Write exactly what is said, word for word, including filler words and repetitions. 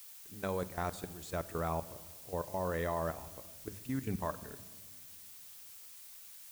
Noic acid receptor alpha, or R A R alpha, with fusion partners.